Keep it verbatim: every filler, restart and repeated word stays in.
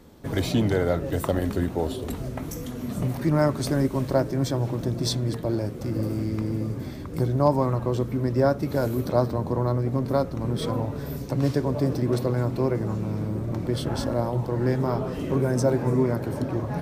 A prescindere dal piazzamento di posto. Qui non è una questione di contratti, noi siamo contentissimi di Spalletti, il rinnovo è una cosa più mediatica, lui tra l'altro ha ancora un anno di contratto, ma noi siamo talmente contenti di questo allenatore che non, non penso che sarà un problema organizzare con lui anche il futuro.